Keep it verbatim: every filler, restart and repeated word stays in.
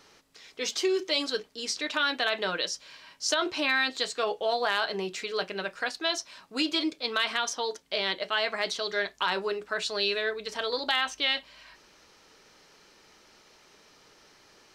There's two things with Easter time that I've noticed. Some parents just go all out and they treat it like another Christmas. We didn't in my household, and if I ever had children, I wouldn't personally either. We just had a little basket.